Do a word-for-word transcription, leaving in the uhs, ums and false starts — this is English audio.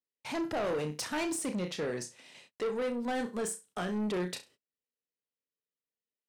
tempo and time signatures, the relentless undertones